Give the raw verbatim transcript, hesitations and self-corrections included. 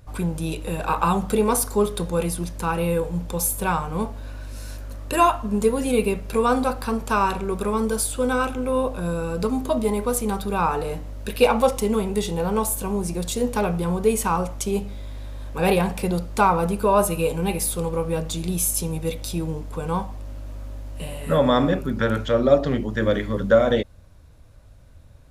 quindi eh, a un primo ascolto può risultare un po' strano, però devo dire che provando a cantarlo, provando a suonarlo, eh, dopo un po' viene quasi naturale, perché a volte noi invece nella nostra musica occidentale abbiamo dei salti, magari anche d'ottava, di cose che non è che sono proprio agilissimi per chiunque, no? Eh, No, ma a me poi per- tra l'altro mi poteva ricordare